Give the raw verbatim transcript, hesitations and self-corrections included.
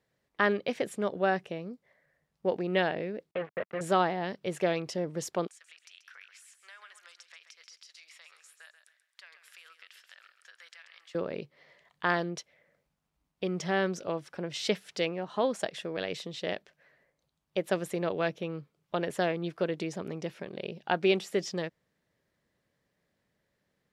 And if it's not working, what we know is that desire is going to responsively decrease. No one is motivated to do things that don't feel good for them, that they don't enjoy. And in terms of kind of shifting your whole sexual relationship, it's obviously not working on its own. You've got to do something differently. I'd be interested to know.